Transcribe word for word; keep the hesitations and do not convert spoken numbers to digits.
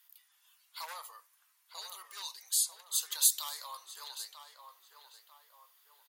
However, older buildings, such as Tai On Building,